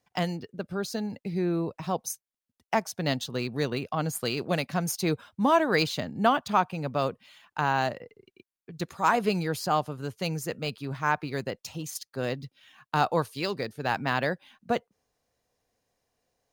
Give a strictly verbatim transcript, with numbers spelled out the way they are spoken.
And the person who helps exponentially, really, honestly, when it comes to moderation, not talking about uh, depriving yourself of the things that make you happy or that taste good uh, or feel good for that matter, but